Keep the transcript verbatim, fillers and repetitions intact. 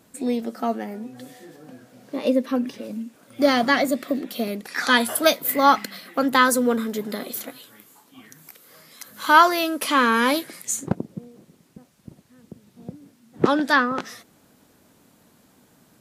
Leave a comment. That is a pumpkin. Yeah, that is a pumpkin by Flip Flop one thousand one hundred thirty-three. Harley and Kai on that.